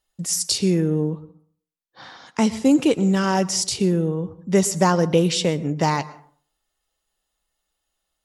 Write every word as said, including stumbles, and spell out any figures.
It's to, I think it nods to this validation that